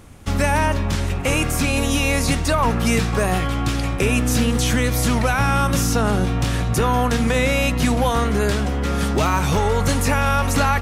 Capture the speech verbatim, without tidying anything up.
That eighteen years you don't get back, eighteen trips around the sun. Don't it make you wonder why holding times like